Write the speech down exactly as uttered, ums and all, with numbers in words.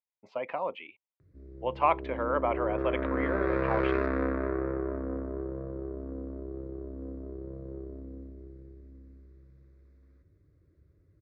and psychology. We'll talk to her about her athletic career and how she...